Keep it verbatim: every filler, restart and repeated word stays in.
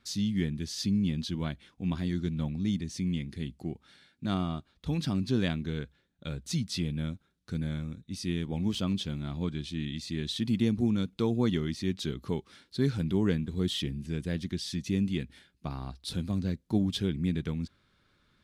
西元的新年之外，我们还有一个农历的新年可以过。那通常这两个呃季节呢，可能一些网络商城啊，或者是一些实体店铺呢，都会有一些折扣，所以很多人都会选择在这个时间点把存放在购物车里面的东西